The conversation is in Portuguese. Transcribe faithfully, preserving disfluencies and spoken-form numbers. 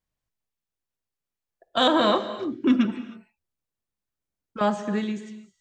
Aham. Nossa, que delícia.